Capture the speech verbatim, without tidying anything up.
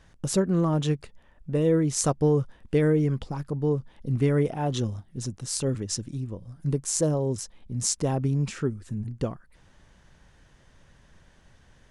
A certain logic, very supple, very implacable, and very agile, is at the service of evil, and excels in stabbing truth in the dark.